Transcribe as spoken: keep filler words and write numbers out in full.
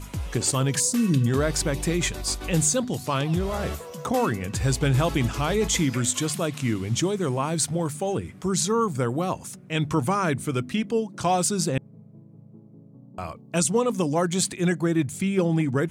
Focus on exceeding your expectations and simplifying your life. Corient has been helping high achievers just like you enjoy their lives more fully, preserve their wealth, and provide for the people, causes, and as one of the largest integrated fee-only